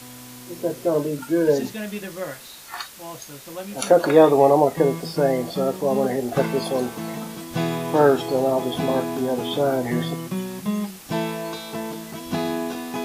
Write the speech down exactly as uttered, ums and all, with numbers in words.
I think that's going to be good. This is going to be the verse also. So let me I cut the other one. I'm going to cut it the same, so that's why I went ahead and cut this one first, and I'll just mark the other side here. So